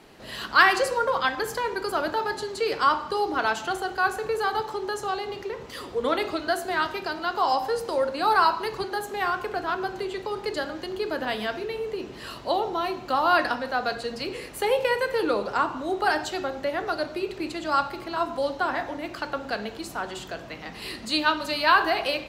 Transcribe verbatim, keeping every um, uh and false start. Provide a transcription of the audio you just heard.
I just want to understand because Amitabh Bachchan ji आप तो महाराष्ट्र सरकार से भी ज़्यादा खुंदस वाले निकले। उन्होंने खुंदस में आके कंगना का ऑफिस तोड़ दिया और आपने खुंदस में आके प्रधानमंत्री जी को उनके जन्मदिन की बधाइयाँ भी नहीं दी। Oh my God Amitabh Bachchan ji, सही कहते थे लोग, आप मुंह पर अच्छे बनते हैं मगर पीठ पीछे जो आपके खिलाफ बोलता है उन्हें ख़त्म करने की साजिश करते हैं। जी हाँ, मुझे याद है एक